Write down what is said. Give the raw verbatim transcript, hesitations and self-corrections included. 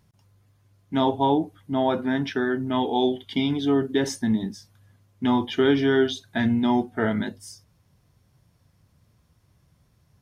No hope, no adventure, no old kings or destinies, no treasures and no pyramids.